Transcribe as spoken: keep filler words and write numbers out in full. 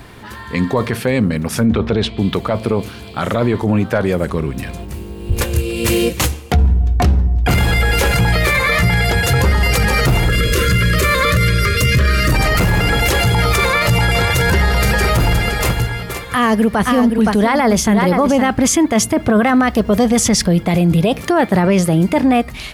En Coac F M no ciento tres punto catro, a Radio Comunitaria da Coruña. A Agrupación, a Agrupación Cultural Alexandre Bóveda presenta este programa que podedes escoitar en directo a través de internet